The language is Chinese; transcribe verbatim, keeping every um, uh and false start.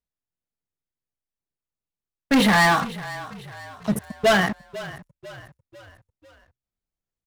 为啥呀？好奇怪。